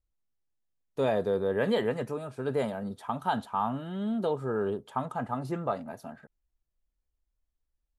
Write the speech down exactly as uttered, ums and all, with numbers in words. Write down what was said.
对对对，人家人家周星驰的电影，你常看常都是常看常新吧，应该算是。